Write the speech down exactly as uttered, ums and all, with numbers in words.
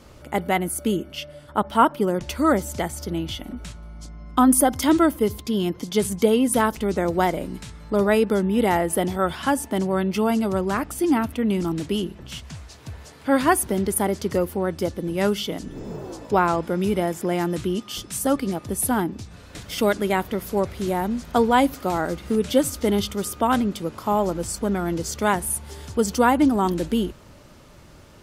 at Venice Beach, a popular tourist destination. On September fifteenth, just days after their wedding, Lorraine Bermudez and her husband were enjoying a relaxing afternoon on the beach. Her husband decided to go for a dip in the ocean, while Bermudez lay on the beach soaking up the sun. Shortly after four p m, a lifeguard who had just finished responding to a call of a swimmer in distress was driving along the beach.